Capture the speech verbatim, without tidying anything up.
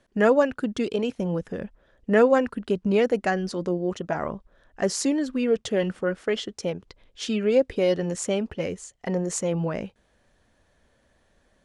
No one could do anything with her. No one could get near the guns or the water barrel. As soon as we returned for a fresh attempt, she reappeared in the same place and in the same way.